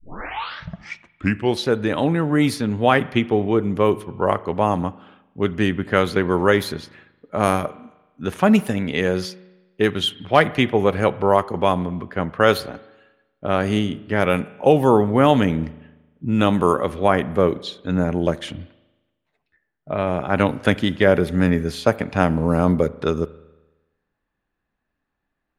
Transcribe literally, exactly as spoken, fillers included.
People said the only reason white people wouldn't vote for Barack Obama would be because they were racist. Uh, the funny thing is, it was white people that helped Barack Obama become president. Uh, he got an overwhelming number of white votes in that election. Uh, I don't think he got as many the second time around, but uh, the